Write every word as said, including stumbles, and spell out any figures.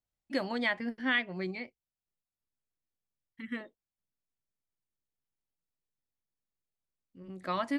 kiểu ngôi nhà thứ hai của mình ấy. Ừ, có chứ.